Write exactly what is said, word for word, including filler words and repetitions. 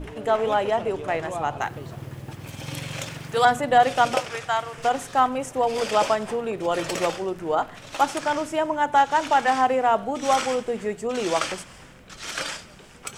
hingga wilayah di Ukraina Selatan. Dilansir dari kantor berita Reuters, Kamis dua puluh delapan Juli dua ribu dua puluh dua, pasukan Rusia mengatakan pada hari Rabu dua puluh tujuh Juli waktu